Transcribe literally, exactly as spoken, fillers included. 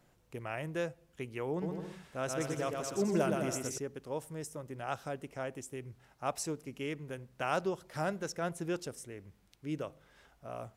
Gemeinde, Region, da es wirklich auch das Umland ist, das hier betroffen ist, und die Nachhaltigkeit ist eben absolut gegeben, denn dadurch kann das ganze Wirtschaftsleben wieder äh,